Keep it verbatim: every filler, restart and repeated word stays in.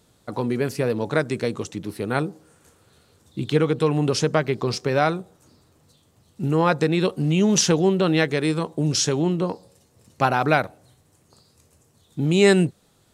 la convivencia democrática y constitucional. Y quiero que todo el mundo sepa que Cospedal no ha tenido ni un segundo, ni ha querido un segundo para hablar. Miente.